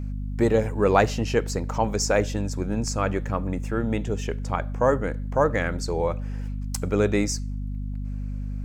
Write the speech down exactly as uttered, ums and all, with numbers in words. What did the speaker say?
better relationships and conversations with inside your company through mentorship type program, programs or abilities,